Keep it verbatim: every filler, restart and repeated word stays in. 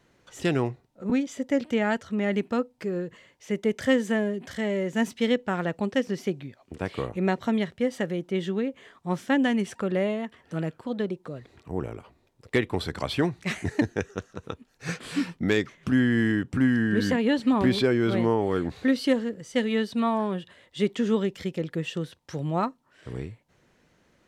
Siano. Oui, c'était le théâtre, mais à l'époque, euh, c'était très, euh, très inspiré par la comtesse de Ségur. D'accord. Et ma première pièce avait été jouée en fin d'année scolaire dans la cour de l'école. Oh là là, quelle consécration. Mais plus, plus... Plus sérieusement. Plus oui. sérieusement, oui. Ouais. Plus ser- sérieusement, j'ai toujours écrit quelque chose pour moi. Oui.